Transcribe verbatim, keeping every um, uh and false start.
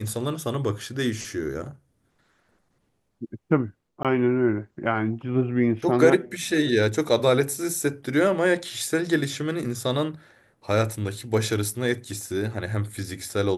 İnsanların sana bakışı değişiyor ya. Tabii. Aynen öyle. Yani cılız bir Çok insanlar. garip bir şey ya. Çok adaletsiz hissettiriyor ama ya kişisel gelişimin insanın hayatındaki başarısına etkisi, hani hem fiziksel